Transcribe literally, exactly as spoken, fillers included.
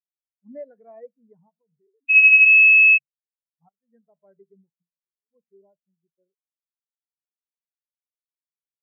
उन्हें लग रहा है कि यहाँ पर भारतीय जनता पार्टी के मुख्यमंत्री वो शिवराज सिंह जी पर